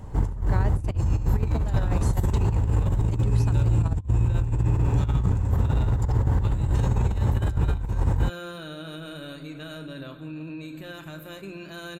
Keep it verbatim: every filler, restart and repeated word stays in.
God save people that I send to you and do something about it. إذا بلغوا النكاح فإن